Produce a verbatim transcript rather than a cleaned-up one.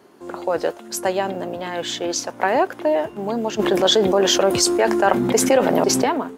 проходят постоянно меняющиеся проекты, мы можем предложить более широкий спектр тестирования системы.